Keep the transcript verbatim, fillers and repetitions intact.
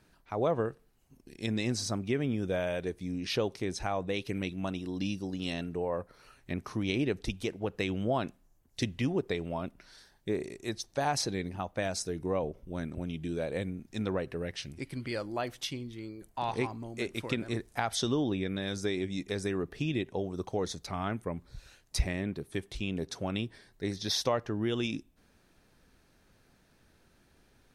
However, in the instance I'm giving you, that if you show kids how they can make money legally and or and creative to get what they want, to do what they want, it's fascinating how fast they grow when, when you do that, and in the right direction. It can be a life-changing aha it, moment it, it for can, them. It, absolutely, and as they if you, as they repeat it over the course of time, from ten to fifteen to twenty, they just start to really